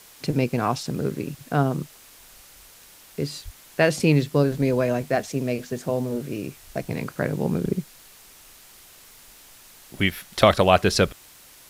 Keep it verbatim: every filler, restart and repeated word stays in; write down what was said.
to make an awesome movie. Um, it's that scene just blows me away. Like that scene makes this whole movie like an incredible movie. We've talked a lot this episode